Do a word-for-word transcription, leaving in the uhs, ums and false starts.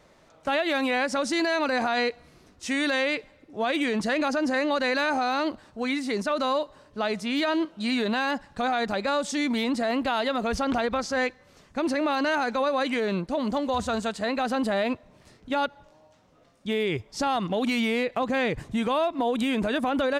第一樣嘢，首先呢，我哋係處理委員請假申請，我哋咧響會議之前收到黎子欣議員呢，佢係提交書面請假，因為佢身體不適。咁請問呢，係各位委員通唔通過上述請假申請？一、二、三，冇異議。OK， 如果冇議員提出反對呢，